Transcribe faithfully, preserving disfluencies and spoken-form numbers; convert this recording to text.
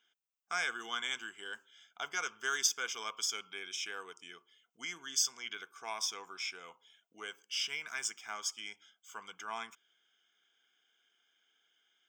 Hi everyone, Andrew here. I've got a very special episode today to share with you. We recently did a crossover show with Shane Isakowski from the Drawing